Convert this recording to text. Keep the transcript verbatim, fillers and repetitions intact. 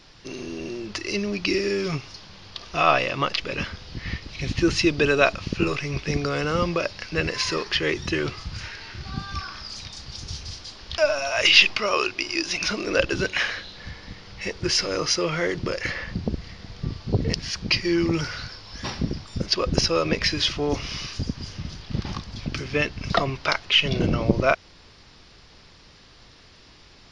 And in we go. Ah, yeah, much better. You can still see a bit of that floating thing going on, but then it soaks right through. Uh, I should probably be using something that doesn't hit the soil so hard, but it's cool. That's what the soil mix is for. Prevent compaction and all that.